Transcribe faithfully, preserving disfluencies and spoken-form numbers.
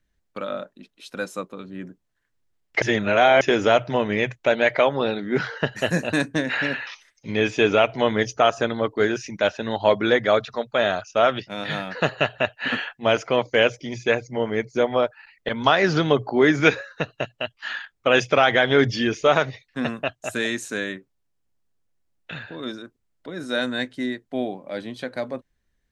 pra estressar a tua vida. Cenar, nesse exato momento tá me acalmando, viu? Nesse exato momento tá sendo uma coisa assim, tá sendo um hobby legal de acompanhar, sabe? Aham. Mas confesso que em certos momentos é uma, é mais uma coisa pra estragar meu dia, sabe? Sei, sei. Pois é, pois é, né? Que, pô, a gente acaba